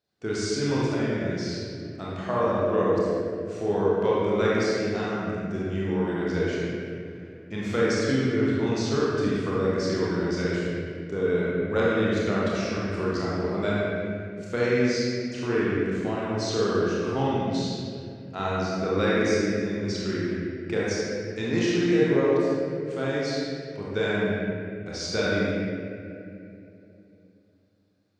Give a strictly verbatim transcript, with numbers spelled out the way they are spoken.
There's simultaneous and parallel growth for both the legacy and the new organization. In phase two, there's uncertainty for legacy organization. The revenues start to shrink, for example, and then phase three, the final surge, comes as the legacy industry gets initially a growth phase, but then a steady